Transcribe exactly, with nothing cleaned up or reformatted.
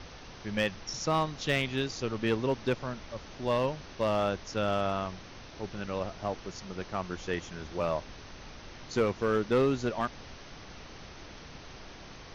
We made some changes, so it'll be a little different of flow, but um, hoping that it'll help with some of the conversation as well. So for those that aren't